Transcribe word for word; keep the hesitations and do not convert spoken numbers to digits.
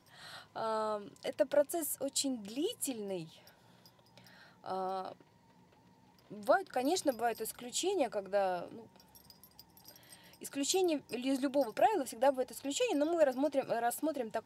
Это процесс очень длительный. Бывают, конечно, бывают исключения, когда... Ну, исключение из любого правила всегда бывает исключение, но мы рассмотрим, рассмотрим так,